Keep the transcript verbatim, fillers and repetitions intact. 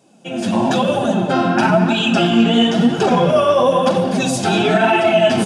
Going, I'll be eating, oh, cause here I am.